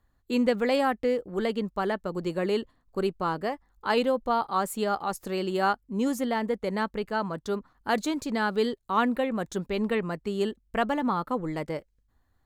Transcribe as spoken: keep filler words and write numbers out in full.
இந்த விளையாட்டு உலகின் பல பகுதிகளில், குறிப்பாக ஐரோப்பா, ஆசியா, ஆஸ்திரேலியா, நியூசிலாந்து, தென்னாப்பிரிக்கா மற்றும் அர்ஜென்டினாவில் ஆண்கள் மற்றும் பெண்கள் மத்தியில் பிரபலமாக உள்ளது.